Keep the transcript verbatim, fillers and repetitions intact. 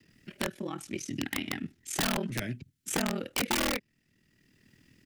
the philosophy student I am. So, okay. so if you're